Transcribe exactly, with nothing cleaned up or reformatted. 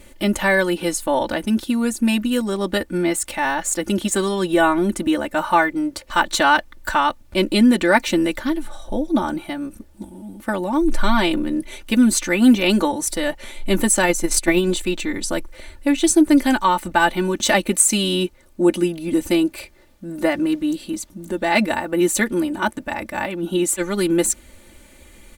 entirely his fault. I think he was maybe a little bit miscast. I think he's a little young to be like a hardened hotshot cop. And in The Direction, they kind of hold on him for a long time and give him strange angles to emphasize his strange features. Like, there's just something kind of off about him, which I could see would lead you to think that maybe he's the bad guy, but he's certainly not the bad guy. I mean, he's a really mis...